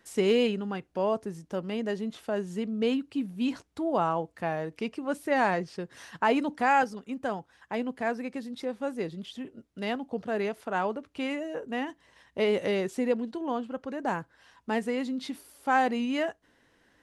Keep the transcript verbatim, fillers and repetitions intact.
Sei, numa hipótese também da gente fazer meio que virtual, cara. O que que você acha? Aí no caso, então, aí no caso, o que que a gente ia fazer? A gente, né, não compraria fralda porque, né, é, é, seria muito longe para poder dar. Mas aí a gente faria.